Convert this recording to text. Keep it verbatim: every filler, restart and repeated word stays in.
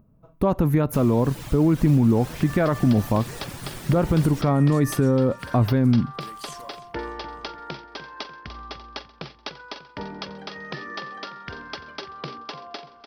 toată viața lor pe ultimul loc și chiar acum o fac, doar pentru ca noi să avem